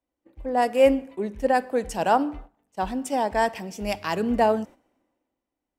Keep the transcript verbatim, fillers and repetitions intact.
콜라겐 울트라쿨처럼 저 한채아가 당신의 아름다운